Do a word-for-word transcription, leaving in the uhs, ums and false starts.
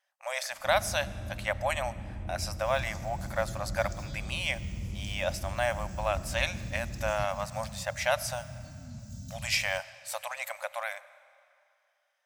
Мы, если вкратце, как я понял, создавали его как раз в разгар пандемии, и основная его была цель – это возможность общаться, будучи сотрудником, который